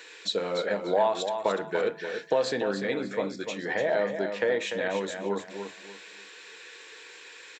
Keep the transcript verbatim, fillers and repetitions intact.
Uh, have lost quite a bit. Plus, in your remaining funds that you have, the cash now is worth